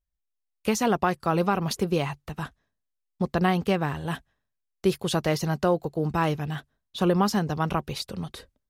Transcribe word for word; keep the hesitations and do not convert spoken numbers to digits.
Kesällä paikka oli varmasti viehättävä, mutta näin keväällä, tihkusateisena toukokuun päivänä, se oli masentavan rapistunut.